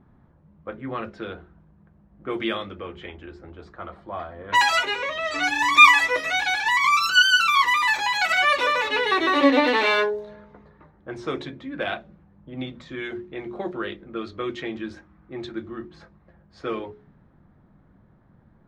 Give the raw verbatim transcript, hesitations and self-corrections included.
but you want it to go beyond the bow changes and just kind of fly. And so to do that, you need to incorporate those bow changes into the groups. So